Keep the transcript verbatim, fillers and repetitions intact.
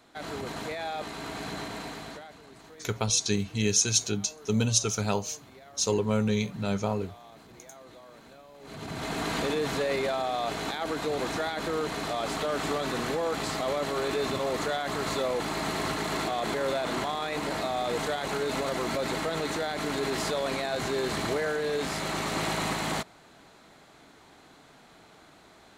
capacity, he assisted the Minister for Health, Solomone Naivalu. It is a uh, average older tractor. Uh, starts, runs, and works. However, it is an old tractor, so uh, bear that in mind. Uh, the tractor is one of our budget-friendly tractors. It is selling as is, where is.